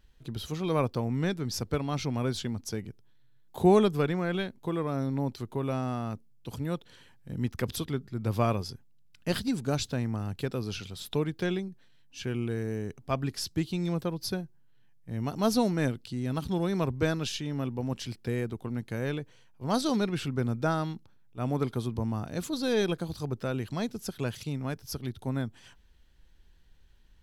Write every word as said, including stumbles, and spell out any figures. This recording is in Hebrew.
כי בסופו של דבר אתה עומד ומספר משהו, מראה איזושהי מצגת. כל הדברים האלה, כל הרעיונות וכל התוכניות מתקבצות לדבר הזה. איך נפגשת עם הקטע הזה של הסטורי טלינג, של פאבליק ספיקינג אם אתה רוצה? מה, מה זה אומר? כי אנחנו רואים הרבה אנשים על במות של טד או כל מיני כאלה, אבל מה זה אומר בשביל בן אדם לעמוד על כזאת במה? איפה זה לקח אותך בתהליך? מה היית צריך להכין? מה היית צריך להתכונן?